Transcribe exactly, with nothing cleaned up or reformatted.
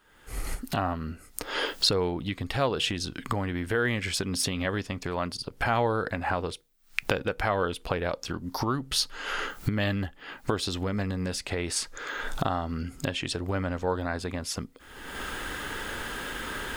Um, so you can tell that she's going to be very interested in seeing everything through lenses of power and how those that, that power is played out through groups, men versus women in this case. Um, as she said, women have organized against them.